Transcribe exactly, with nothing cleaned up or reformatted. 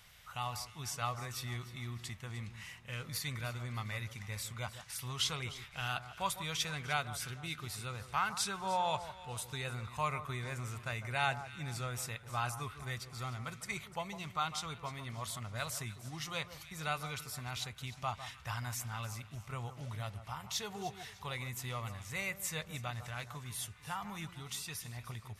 haos u saobraćaju i u čitavim, u svim gradovima Amerike gde su ga slušali. Postoji još jedan grad u Srbiji koji se zove Pančevo, postoji jedan horor koji je vezan za taj grad i ne zove se Vazduh, već Zona mrtvih. Pominjem Pančevo i pominjem Orsona Wellesa i gužve iz razloga što se naša ekipa danas nalazi upravo u gradu Pančevu. Koleginica Jovana Zec i Bane Trajković su tamo i uključit će se nekoliko